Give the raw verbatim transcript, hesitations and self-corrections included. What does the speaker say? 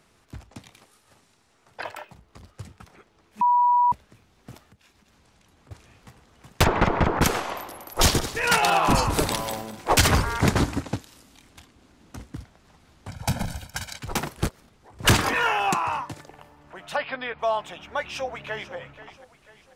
Taken the advantage. Make sure we keep it.